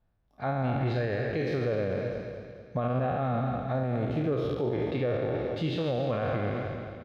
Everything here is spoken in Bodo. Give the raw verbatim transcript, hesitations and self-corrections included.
आं भिसाया केन्सेल जादों मानोना आं आंनि नैथि द'ज कभिड टिकाखौ थि समाव मोनाखैमोन।